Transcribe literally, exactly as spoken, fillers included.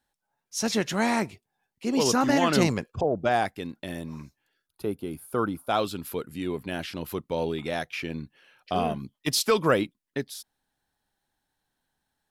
Such a drag. Give me well, some if you entertainment. Want to pull back and, and take a thirty thousand foot view of National Football League action. Sure. Um, it's still great. It's